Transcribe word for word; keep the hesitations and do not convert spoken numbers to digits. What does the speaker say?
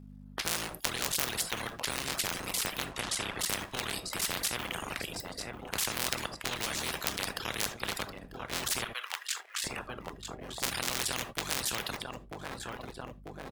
oli osallistunut Johnny Jennisen intensiiviseen poliittiseen seminaariin, jossa nuoremmat puolueen virkamiehet harjoittelivat uusia velvollisuuksia. Kun hän oli saanut puheensoiton,